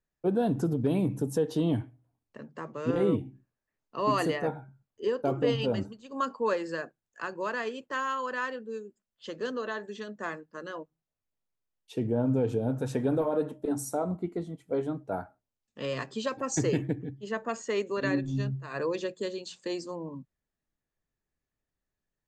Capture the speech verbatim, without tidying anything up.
Oi, Dani, tudo bem? Tudo certinho? Então tá E aí? bom. O que que você Olha, tá, eu tá tô bem, mas me aprontando? diga uma coisa. Agora aí tá horário do. Chegando o horário do jantar, não tá não? Chegando a janta, chegando a hora de pensar no que que a gente vai jantar. É, aqui já passei. Aqui já passei do horário de Hum, jantar. Hoje aqui a gente fez um,